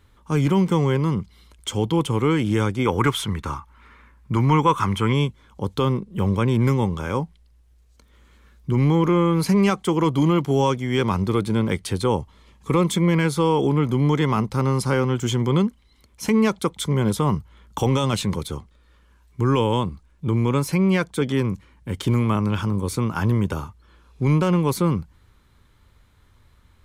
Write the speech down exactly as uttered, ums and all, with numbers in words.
아, 이런 경우에는 저도 저를 이해하기 어렵습니다. 눈물과 감정이 어떤 연관이 있는 건가요? 눈물은 생리학적으로 눈을 보호하기 위해 만들어지는 액체죠. 그런 측면에서 오늘 눈물이 많다는 사연을 주신 분은 생리학적 측면에선 건강하신 거죠. 물론 눈물은 생리학적인 기능만을 하는 것은 아닙니다. 운다는 것은